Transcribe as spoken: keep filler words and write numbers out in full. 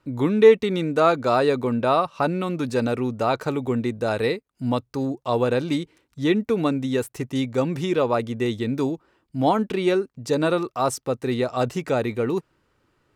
ಗುಂಡೇಟಿನಿಂದ ಗಾಯಗೊಂಡ ಹನ್ನೊಂದು ಜನರು ದಾಖಲುಗೊಂಡಿದ್ದಾರೆ ಮತ್ತು ಅವರಲ್ಲಿ ಎಂಟು ಮಂದಿಯ ಸ್ಥಿತಿ ಗಂಭೀರವಾಗಿದೆ ಎಂದು ಮಾಂಟ್ರಿಯಲ್ ಜನರಲ್ ಆಸ್ಪತ್ರೆಯ ಅಧಿಕಾರಿಗಳು